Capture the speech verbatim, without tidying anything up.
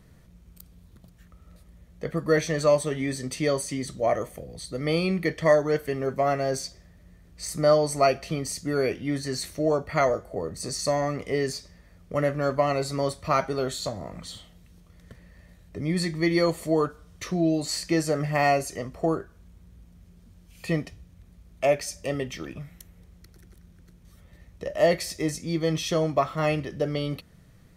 The progression is also used in T L C's Waterfalls. The main guitar riff in Nirvana's Smells Like Teen Spirit uses four power chords. This song is one of Nirvana's most popular songs. The music video for Tool's Schism has important X imagery. The X is even shown behind the main